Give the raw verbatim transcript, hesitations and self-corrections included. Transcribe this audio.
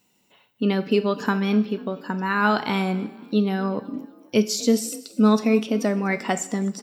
you know, people come in, people come out, and, you know, it's just military kids are more accustomed